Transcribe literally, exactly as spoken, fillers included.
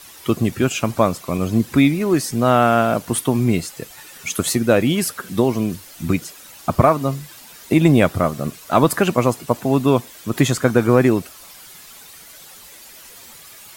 тот не пьет шампанского. Оно же не появилось на пустом месте, что всегда риск должен быть оправдан или не оправдан. А вот скажи, пожалуйста, по поводу... Вот ты сейчас, когда говорил...